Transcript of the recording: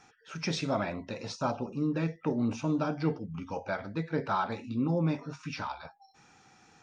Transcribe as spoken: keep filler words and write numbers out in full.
Successivamente è stato indetto un sondaggio pubblico per decretare il nome ufficiale.